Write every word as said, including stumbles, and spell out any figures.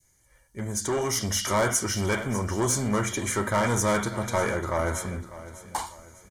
Im historischen Streit zwischen Letten und Russen möchte ich für keine Seite Partei ergreifen.